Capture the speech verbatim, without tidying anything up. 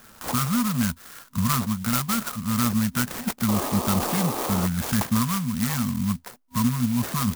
пожарами в разных городах разные таксисты, в общем, там семь или шесть на вам, и вот, по-моему, Лос-Анджелес